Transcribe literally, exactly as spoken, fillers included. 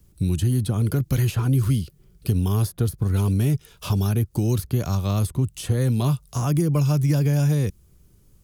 مجھے یہ جان کر پریشانی ہوئی کہ ماسٹرز پروگرام میں ہمارے کورس کے آغاز کو چھ ماہ آگے بڑھا دیا گیا ہے۔